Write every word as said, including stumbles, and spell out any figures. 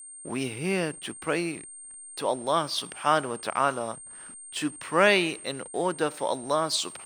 We're here to pray to Allah subhanahu wa ta'ala, to pray in order for Allah subhanahu